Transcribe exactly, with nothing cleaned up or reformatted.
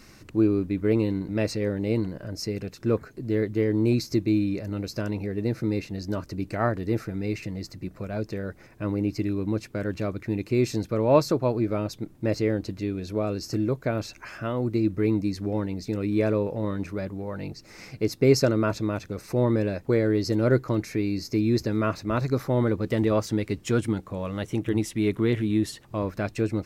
We will be bringing Met Éireann in and say that, look, there there needs to be an understanding here that information is not to be guarded. Information is to be put out there, and we need to do a much better job of communications. But also what we've asked Met Éireann to do as well is to look at how they bring these warnings, you know, yellow, orange, red warnings. It's based on a mathematical formula, whereas in other countries they use the mathematical formula, but then they also make a judgment call. And I think there needs to be a greater use of that judgment